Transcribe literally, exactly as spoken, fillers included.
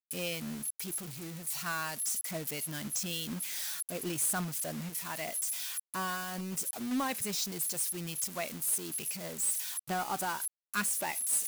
in people who have had COVID nineteen, or at least some of them who've had it. And my position is just we need to wait and see, because there are other aspects